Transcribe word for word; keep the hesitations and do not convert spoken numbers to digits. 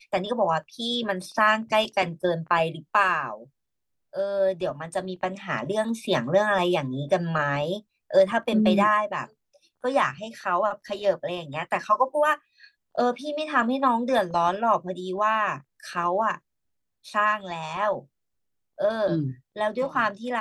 แต่นี่ก็บอกว่าพี่มันสร้างใกล้กันเกินไปหรือเปล่าเออเดี๋ยวมันจะมีปัญหาเรื่องเสียงเรื่องอะไรอย่างนี้กันไหมเออถ้าเป็อืนไปได้มแบบ ก็อยากให้เขาแบบขยับอะไรอย่างเงี้ยแต่เขาก็พูดว่าเออพี่ไม่ทำให้น้องเดือดร้อนหรอกพอดีว่าเขาอะสร้างแล้ว เออ อืมแล้วด้วยความที่เร